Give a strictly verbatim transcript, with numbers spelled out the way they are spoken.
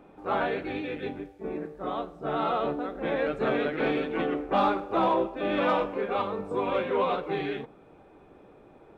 Stai lì, in casa, crede che parta o ti affidanzo io a te.